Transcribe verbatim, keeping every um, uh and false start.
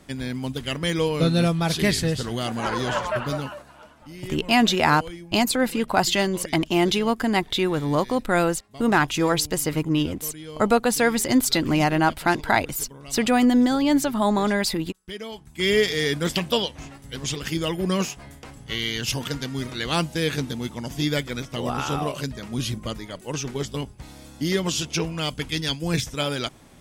en el Monte Carmelo. Donde los marqueses. Sí, este lugar maravilloso, estupendo. The Angie app, answer a few questions, and Angie will connect you with local pros who match your specific needs. Or book a service instantly at an upfront price. So join the millions of homeowners who use... Pero que eh, no están todos. Hemos elegido algunos. Eh, son gente muy relevante, gente muy conocida, que han estado wow. con nosotros, gente muy simpática, por supuesto. Y hemos hecho una pequeña muestra de la...